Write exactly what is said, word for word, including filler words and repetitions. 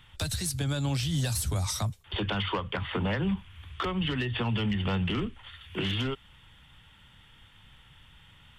Patrice Bémanongi hier soir. C'est un choix personnel. Comme je l'ai fait en deux mille vingt-deux, je